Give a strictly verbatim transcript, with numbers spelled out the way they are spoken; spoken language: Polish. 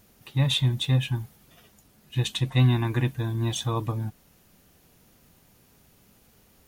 Ja się cieszę, że szczepienia na grypę nie są obowiązkowe